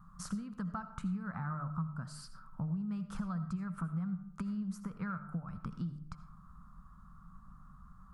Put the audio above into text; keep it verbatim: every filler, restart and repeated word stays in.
Leave the buck to your arrow, Uncas, or we may kill a deer for them thieves the Iroquois to eat.